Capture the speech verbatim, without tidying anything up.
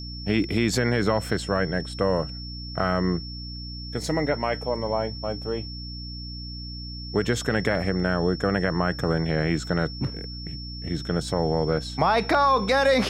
He he's in his office right next door. Um, can someone get Michael on the line? Line three. We're just gonna get him now. We're gonna get Michael in here. He's gonna he's gonna solve all this. Michael, getting